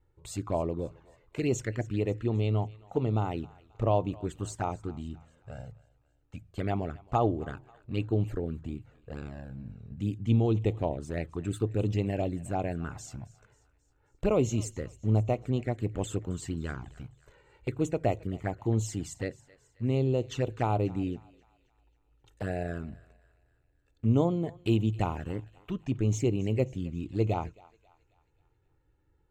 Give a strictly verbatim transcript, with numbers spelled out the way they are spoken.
psicologo che riesca a capire più o meno come mai provi questo stato di, eh, di chiamiamola paura nei confronti eh, di, di molte cose, ecco, giusto per generalizzare al massimo. Però esiste una tecnica che posso consigliarti e questa tecnica consiste nel cercare di eh, non evitare tutti i pensieri negativi legati